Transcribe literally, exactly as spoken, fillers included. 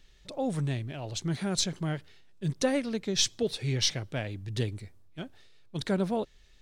Het overnemen alles. Men gaat zeg maar een tijdelijke spotheerschappij bedenken. Ja? Want carnaval